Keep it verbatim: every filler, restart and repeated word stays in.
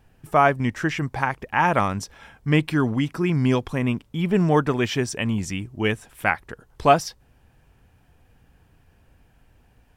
Five nutrition-packed add-ons make your weekly meal planning even more delicious and easy with Factor. Plus,